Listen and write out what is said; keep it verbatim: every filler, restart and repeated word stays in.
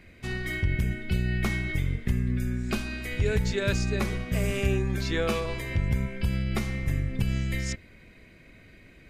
You're just an angel.